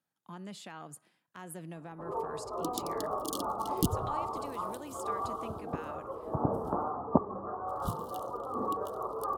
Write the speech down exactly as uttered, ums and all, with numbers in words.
on the shelves as of November first each year. So all you have to do is really start to think about